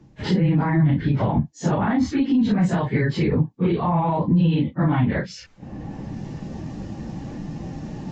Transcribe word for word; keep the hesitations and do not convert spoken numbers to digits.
to the environment, people. So I'm speaking to myself here too. We all need reminders.